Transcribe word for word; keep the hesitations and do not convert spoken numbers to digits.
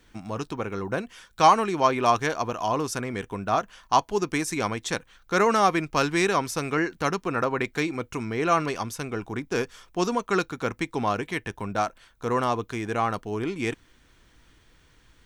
மருத்துவர்களுடன் காணொலி வாயிலாக அவர் ஆலோசனை மேற்கொண்டார். அப்போது பேசிய அமைச்சர், கொரோனாவின் பல்வேறு அம்சங்கள், தடுப்பு நடவடிக்கை மற்றும் மேலாண்மை அம்சங்கள் குறித்து பொதுமக்களுக்கு கற்பிக்குமாறு கேட்டுக்கொண்டார். கொரோனாவுக்கு எதிரான போரில்